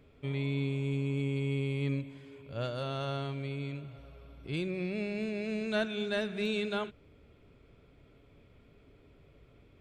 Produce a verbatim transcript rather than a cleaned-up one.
آمين. إن الذين